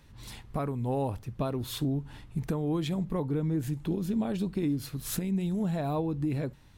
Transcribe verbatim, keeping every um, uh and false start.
para o norte, para o sul. Então, hoje é um programa exitoso e, mais do que isso, sem nenhum real de recurso